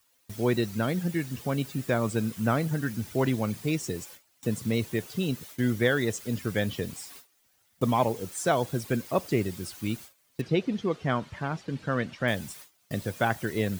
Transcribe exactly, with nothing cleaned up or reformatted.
avoided nine hundred twenty-two thousand nine hundred forty-one cases since May fifteenth through various interventions. The model itself has been updated this week to take into account past and current trends and to factor in